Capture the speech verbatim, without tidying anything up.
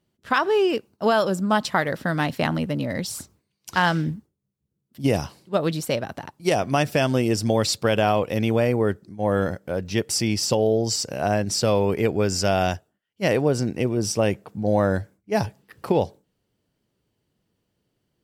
Probably, well, it was much harder for my family than yours. Um, yeah. What would you say about that? Yeah, my family is more spread out anyway. We're more uh, gypsy souls. And so it was, uh, yeah, it wasn't, it was like more, yeah, cool.